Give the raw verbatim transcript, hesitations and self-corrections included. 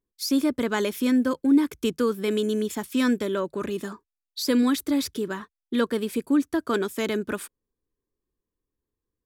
Sigue prevaleciendo una actitud de minimización de lo ocurrido. Se muestra esquiva, lo que dificulta conocer en profundidad.